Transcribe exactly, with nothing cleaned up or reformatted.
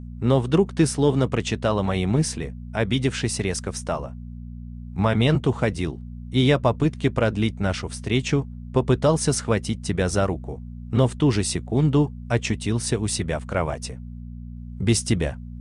Но вдруг ты словно прочитала мои мысли, обидевшись, резко встала. Момент уходил, и я в попытке продлить нашу встречу попытался схватить тебя за руку, но в ту же секунду очутился у себя в кровати. Без тебя.